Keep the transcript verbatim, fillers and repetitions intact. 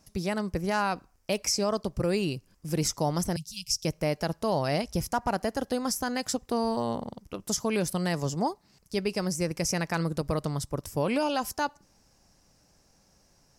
Πηγαίναμε, παιδιά, έξι ώρα το πρωί. Βρισκόμασταν εκεί έξι και τέταρτο, ε, και εφτά παρατέταρτο ήμασταν έξω από το, το, το σχολείο στον Εύωσμο και μπήκαμε στη διαδικασία να κάνουμε και το πρώτο μας πορτφόλιο, αλλά αυτά